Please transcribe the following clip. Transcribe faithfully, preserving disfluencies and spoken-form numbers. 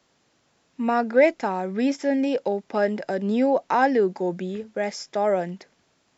Margretta recently opened a new Alu Gobi restaurant.